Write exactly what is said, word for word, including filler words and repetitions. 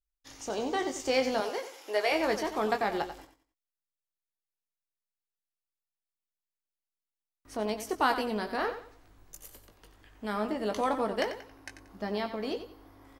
So இந்த ஸ்டேஜில் வந்து இந்த வேக வச்ச கொண்டக்கடலை. ஸோ நெக்ஸ்ட் பார்த்தீங்கன்னாக்கா நான் வந்து இதில் போட போகிறது தனியா பொடி,